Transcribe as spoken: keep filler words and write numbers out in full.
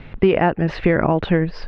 The atmosphere alters.